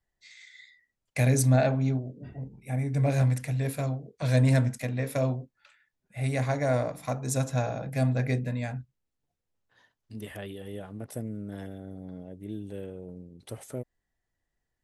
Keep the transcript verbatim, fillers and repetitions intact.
كاريزما قوي، ويعني دماغها متكلفة وأغانيها متكلفة، وهي حاجة في حد ذاتها جامدة جدا يعني. دي حقيقة، هي عامة آه، دي التحفة.